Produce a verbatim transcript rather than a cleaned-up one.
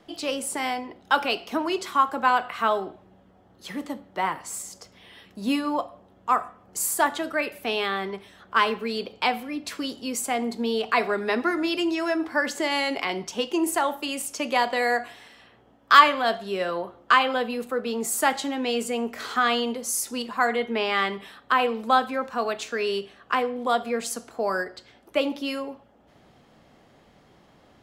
Jason, okay, can we talk about how you're the best? You are such a great fan. I read every tweet you send me. I remember meeting you in person and taking selfies together. I love you. I love you for being such an amazing, kind, sweethearted man. I love your poetry. I love your support. Thank you